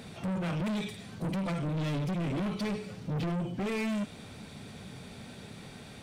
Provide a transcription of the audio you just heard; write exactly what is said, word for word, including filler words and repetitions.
kuna mwili kutoka dunia ingine yote ndio bei